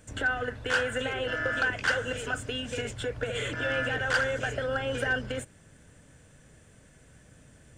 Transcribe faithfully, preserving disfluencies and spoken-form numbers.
All the things and I ain't looking for my dopeness. My steez just tripping. You ain't gotta worry about the lanes I'm dis.